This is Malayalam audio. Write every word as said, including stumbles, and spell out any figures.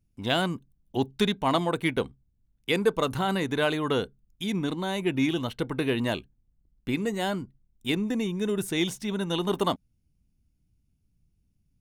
ഞാൻ ഒത്തിരി പണം മുടക്കീട്ടും എന്റെ പ്രധാന എതിരാളിയോട് ഈ നിർണായക ഡീല് നഷ്ടപ്പെട്ടു കഴിഞ്ഞാൽ പിന്നെ ഞാൻ എന്തിന് ഇങ്ങനൊരു സെയിൽസ് ടീമിനെ നിലനിർത്തണം?